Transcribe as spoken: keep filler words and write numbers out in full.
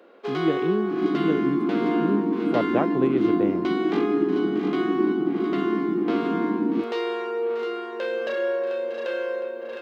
Jier yn, jier út, yn foar dakleaze bern.